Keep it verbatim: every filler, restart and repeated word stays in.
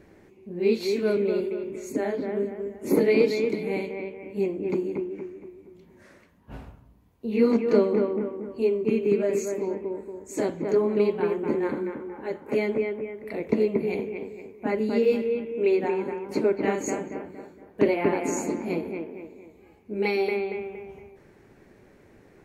विश्व में सर्वश्रेष्ठ है हिंदी। यूँ तो हिंदी दिवस को शब्दों में बांधना अत्यंत कठिन है, पर ये मेरा छोटा सा प्रयास है। मैं